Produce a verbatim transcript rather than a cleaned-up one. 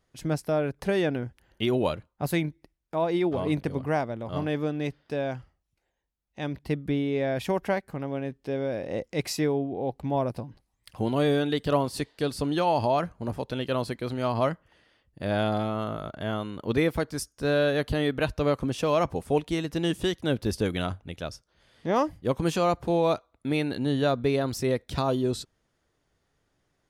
världsmästartröja nu. I år? Alltså in, ja, i år, ja, inte i på år. Gravel då. Hon ja. har ju vunnit eh, M T B Short Track, hon har vunnit eh, X C O och maraton. Hon har ju en likadan cykel som jag har. Hon har fått en likadan cykel som jag har. Eh, en, och det är faktiskt, eh, jag kan ju berätta vad jag kommer köra på. Folk är lite nyfikna ute i stugorna, Niklas. Ja. Jag kommer köra på min nya B M C Kaios